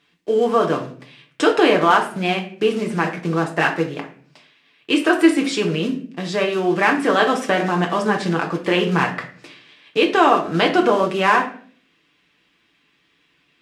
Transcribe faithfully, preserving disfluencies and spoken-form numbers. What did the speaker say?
Úvodom. Čo to je vlastne business marketingová stratégia? Isto ste si všimli, že ju v rámci Levosphere máme označenú ako trademark. Je to metodológia,